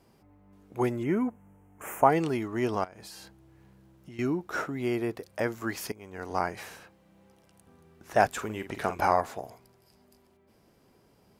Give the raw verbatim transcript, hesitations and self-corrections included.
When you finally realize you created everything in your life, that's when you become powerful.